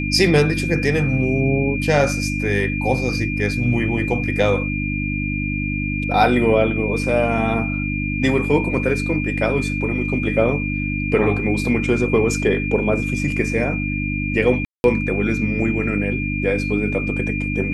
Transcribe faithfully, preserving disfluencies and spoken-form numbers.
Sí, me han dicho que tiene muchas, este, cosas y que es muy, muy complicado. Algo, algo. O sea, digo, el juego como tal es complicado y se pone muy complicado, pero lo que Ajá. me gusta mucho de ese juego es que por más difícil que sea, llega un punto donde te vuelves muy bueno en él, ya después de tanto que te, que te